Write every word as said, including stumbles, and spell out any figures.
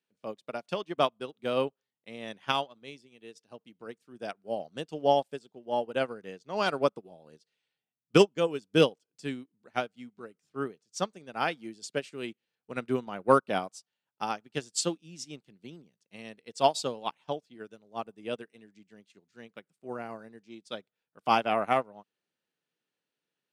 folks, but I've told you about Built Go and how amazing it is to help you break through that wall, mental wall, physical wall, whatever it is, no matter what the wall is. Built Go is built to have you break through it. It's something that I use, especially when I'm doing my workouts, uh, because it's so easy and convenient. And it's also a lot healthier than a lot of the other energy drinks you'll drink, like the four-hour energy. It's like, or five-hour, however long.